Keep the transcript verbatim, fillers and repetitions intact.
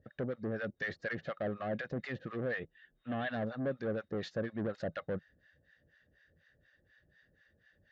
October দুই হাজার তেইশ তারিখ সকাল নয়টা থেকে শুরু হয়ে নয় নভেম্বর দুই হাজার তেইশ তারিখ বিকাল চারটা পর্যন্ত